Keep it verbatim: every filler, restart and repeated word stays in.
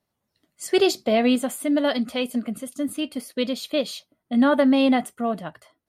Swedish berries are similar in taste and consistency to Swedish fish, another Meinert's product.